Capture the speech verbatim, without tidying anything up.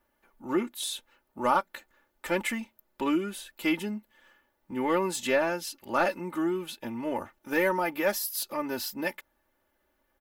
Roots, rock, country, blues, Cajun, New Orleans jazz, Latin grooves, and more. They are my guests on this next